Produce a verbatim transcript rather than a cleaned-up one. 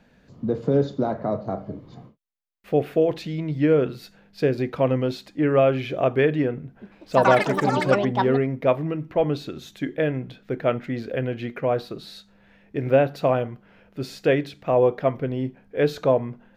The first blackout happened. For fourteen years, says economist Iraj Abedian, South Africans have been hearing government promises to end the country's energy crisis. In that time, the state power company Eskom